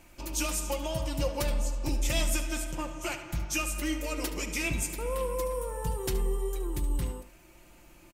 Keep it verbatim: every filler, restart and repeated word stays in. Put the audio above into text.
Just belong in your wins. Who cares if it's perfect? Just be one who begins.